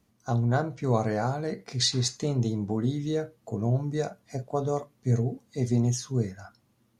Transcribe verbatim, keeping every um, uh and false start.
Ha un ampio areale che si estende in Bolivia, Colombia, Ecuador, Perù e Venezuela.